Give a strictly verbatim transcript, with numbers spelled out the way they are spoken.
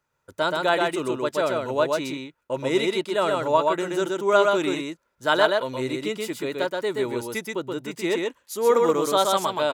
सतत गाडी चलोवपाच्या अणभवाची अमेरिकेंतल्या अणभवाकडेन जर तुळा करीत जाल्यार अमेरिकेंत शिकयतात ते वेवस्थीत पद्दतीचेर चड भरवंसो आसा म्हाका.